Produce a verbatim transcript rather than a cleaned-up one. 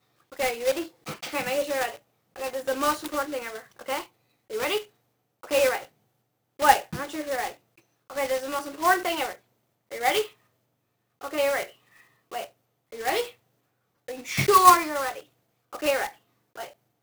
Okay, you ready? Okay, make sure you're ready. Okay, this is the most important thing ever. Okay? Are you ready? Okay, you're ready. Wait, I'm not sure if you're ready. Okay, this is the most important thing ever. Are you ready? Okay, you're ready. Wait, are you ready? Are you sure you're ready? Okay, you're ready.